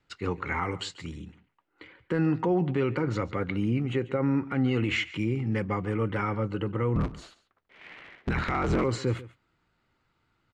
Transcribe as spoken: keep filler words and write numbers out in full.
království. Ten kout byl tak zapadlý, že tam ani lišky nebavilo dávat dobrou noc. Nacházelo se v